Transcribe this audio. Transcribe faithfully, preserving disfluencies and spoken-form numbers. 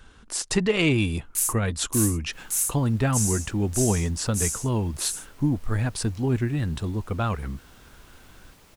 "Today!" cried Scrooge, calling downward to a boy in Sunday clothes, who perhaps had loitered in to look about him.